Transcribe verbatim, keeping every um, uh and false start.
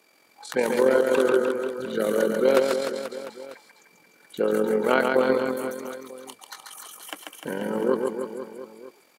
Sam Bradford, Jared Best, Jeremy Macklin, and Rook